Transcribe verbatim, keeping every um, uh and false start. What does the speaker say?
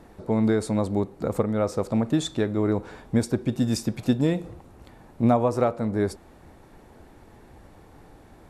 По эн дэ эс у нас будет формироваться автоматически, я говорил, вместо пятидесяти пяти дней на возврат эн дэ эс.